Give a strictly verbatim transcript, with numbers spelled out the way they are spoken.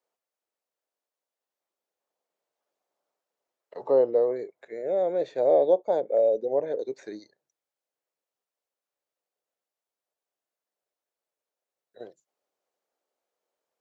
وكان اللوري اوكي اه ماشي اه اتوقع يبقى ديمار هيبقى توب ثلاثة.